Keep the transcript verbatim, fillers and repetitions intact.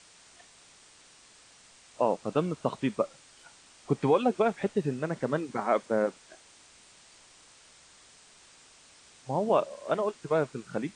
اه فده من التخطيط بقى. كنت بقول لك بقى في حته ان انا كمان بع... ب... ما هو انا قلت بقى في الخليج